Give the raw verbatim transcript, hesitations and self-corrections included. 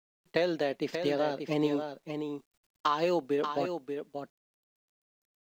tell that if there are any I O bot